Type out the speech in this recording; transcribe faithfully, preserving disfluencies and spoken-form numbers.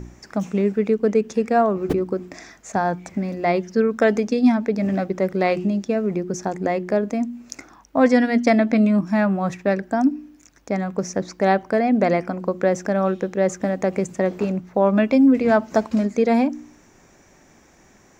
तो complete video को देखिएगा और वीडियो को साथ में लाइक ज़रूर कर दीजिए। यहाँ पे जिन्होंने अभी तक लाइक नहीं किया वीडियो को साथ लाइक कर दें, और जो मेरे चैनल पे न्यू है मोस्ट वेलकम। चैनल को सब्सक्राइब करें, बेल आइकन को प्रेस करें, ऑल पे प्रेस करें ताकि इस तरह की इन्फॉर्मेटिव वीडियो आप तक मिलती रहे।